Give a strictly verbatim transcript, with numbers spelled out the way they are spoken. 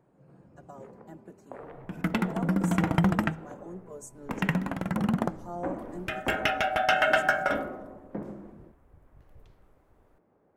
about empathy. And I want to share with my own personal journey how empathy